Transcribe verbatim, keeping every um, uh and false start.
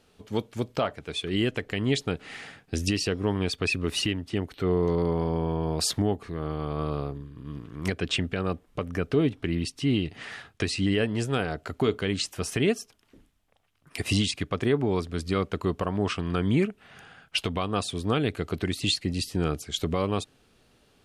Вот, вот так это все. И это, конечно, здесь огромное спасибо всем тем, кто смог э, этот чемпионат подготовить, привести. То есть я не знаю, какое количество средств физически потребовалось бы сделать такой промоушен на мир, чтобы о нас узнали как о туристической дестинации, чтобы о нас